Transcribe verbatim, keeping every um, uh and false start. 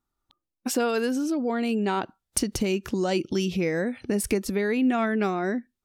So this is a warning not to take lightly here. This gets very nar-nar.